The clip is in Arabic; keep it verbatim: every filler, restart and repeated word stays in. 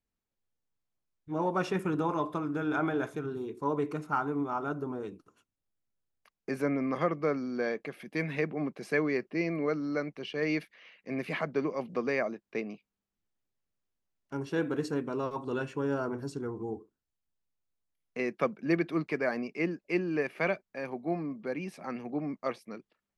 ما هو بقى شايف ان دوري الابطال ده الامل الاخير ليه، فهو بيكافح عليهم على قد ما يقدر. اذا النهارده الكفتين هيبقوا متساويتين، ولا انت شايف ان في حد له افضليه على التاني؟ انا شايف باريس هيبقى لها افضليه شويه من حيث الهجوم. إيه طب ليه بتقول كده؟ يعني ايه ال- إيه اللي فرق آه، هجوم باريس عن هجوم ارسنال؟